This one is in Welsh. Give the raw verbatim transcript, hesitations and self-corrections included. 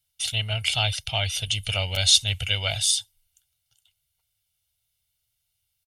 os ni mewn llaeth poeth ydy brywes neu brywes.